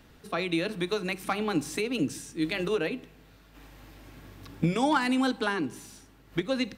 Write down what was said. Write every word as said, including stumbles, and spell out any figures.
five years because next five months savings you can do, right? No animal plans because it